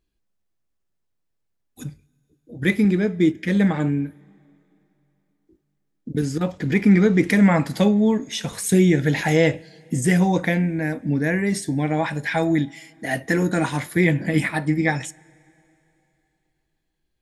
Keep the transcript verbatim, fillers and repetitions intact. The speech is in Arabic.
وبريكنج باد بيتكلم عن، بالظبط بريكنج باد بيتكلم عن تطور شخصية في الحياة. ازاي هو كان مدرس ومرة واحدة تحول لقتال قتلة حرفيا اي حد بيجي على.